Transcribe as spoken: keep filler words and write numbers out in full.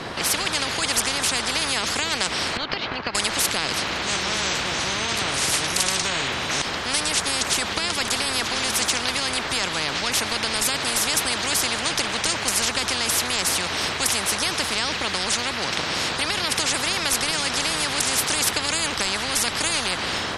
Сегодня на входе в сгоревшее отделение охрана. Внутрь никого не пускают. Нынешнее ЧП в отделении по улице Черновила не первое. Больше года назад неизвестные бросили внутрь бутылку с зажигательной смесью. После инцидента филиал продолжил работу. Примерно в то же время сгорело отделение возле Стрийского рынка. Его закрыли.